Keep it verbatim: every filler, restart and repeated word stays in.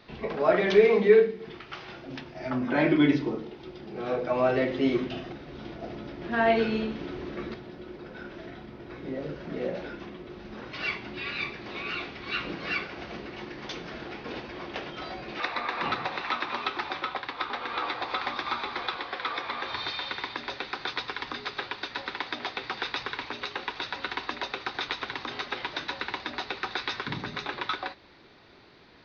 What are you doing, dude? I'm trying to beat his score. No, come on, let's see. Hi. Yes, yeah.